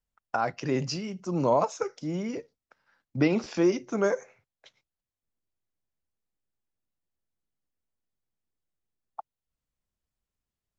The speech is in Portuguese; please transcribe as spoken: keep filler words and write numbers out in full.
Acredito, nossa, que bem feito, né?